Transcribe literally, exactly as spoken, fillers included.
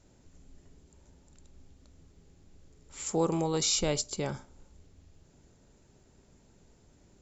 формула счастья